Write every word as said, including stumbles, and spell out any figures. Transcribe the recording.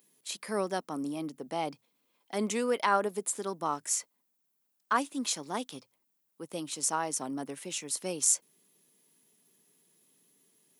She curled up on the end of the bed and drew it out of its little box. "I think she'll like it," with anxious eyes on Mother Fisher's face.